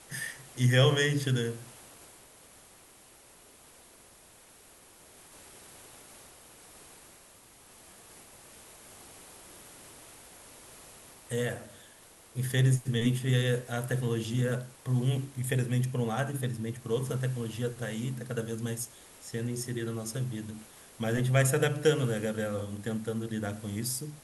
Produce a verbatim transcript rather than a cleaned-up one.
E realmente, né? É, infelizmente a tecnologia, por um, infelizmente por um lado, infelizmente por outro, a tecnologia está aí, está cada vez mais sendo inserida na nossa vida. Mas a gente vai se adaptando, né, Gabriela? Vamos tentando lidar com isso.